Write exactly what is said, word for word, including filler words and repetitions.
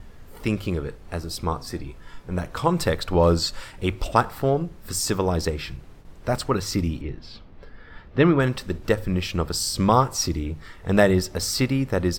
thinking of it as a smart city. And that context was a platform for civilization. That's what a city is. Then we went into the definition of a smart city, and that is a city that is